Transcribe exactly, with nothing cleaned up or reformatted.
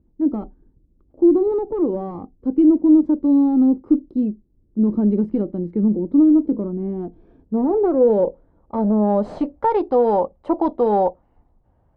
なんか子供の頃はタケノコの里のあのクッキーの感じが好きだったんですけど、なんか大人になってからね、なんだろう、あのしっかりとチョコと